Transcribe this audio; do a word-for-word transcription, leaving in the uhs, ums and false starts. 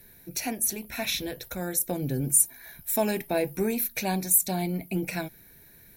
Intensely passionate correspondence, followed by brief clandestine encounters.